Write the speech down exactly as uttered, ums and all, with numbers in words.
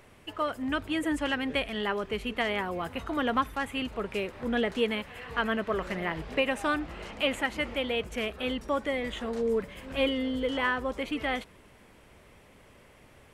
No piensen solamente en la botellita de agua, que es como lo más fácil porque uno la tiene a mano por lo general, pero son el sachet de leche, el pote del yogur, el, la botellita de